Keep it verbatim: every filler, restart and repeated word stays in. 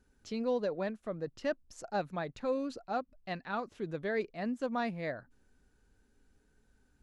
Tingle that went from the tips of my toes up and out through the very ends of my hair.